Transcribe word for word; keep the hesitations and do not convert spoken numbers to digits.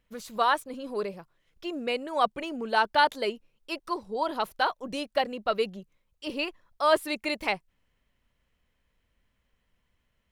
ਵਿਸ਼ਵਾਸ ਨਹੀਂ ਹੋ ਰਿਹਾ ਕੀ ਮੈਨੂੰ ਆਪਣੀ ਮੁਲਾਕਾਤ ਲਈ ਇੱਕ ਹੋਰ ਹਫ਼ਤਾ ਉਡੀਕ ਕਰਨੀ ਪਵੇਗੀ। ਇਹ ਅਸਵੀਕ੍ਰਿਤ ਹੈ।